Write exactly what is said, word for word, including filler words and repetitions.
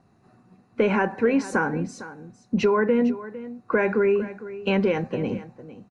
They had three sons, Jordan, Gregory, and Anthony.